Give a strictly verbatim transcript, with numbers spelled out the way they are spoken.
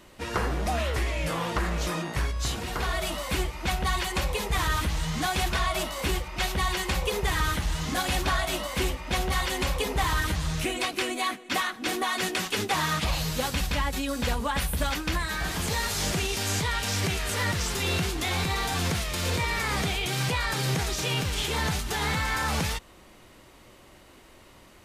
너는 좀 같이 말이 그냥 날로 느낀다. 너의 말이 그냥 날로 느낀다. 너의 말이 그냥 날로 느낀다. 그냥 그냥 나는 날로 느낀다. 여기까지 혼자 왔어 나. Touch me, touch me, touch me now. 나를 감동시켜봐.